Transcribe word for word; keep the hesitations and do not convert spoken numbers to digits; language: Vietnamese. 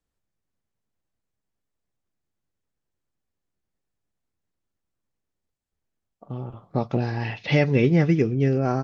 Ờ, hoặc là theo em nghĩ nha, ví dụ như ờ,